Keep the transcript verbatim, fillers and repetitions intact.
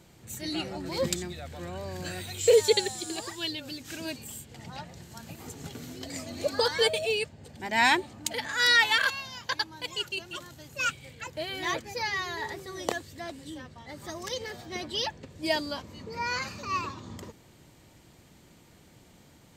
Saliubog? Siya boleh beli fruits. Boleh. Madam? Ay, ay. That's a sewing of Najib. A sewing of Najib? Yalla.